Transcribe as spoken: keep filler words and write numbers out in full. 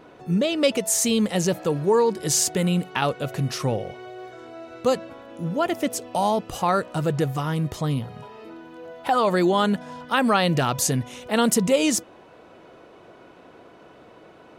may make it seem as if the world is spinning out of control. But what if it's all part of a divine plan? Hello everyone, I'm Ryan Dobson, and on today's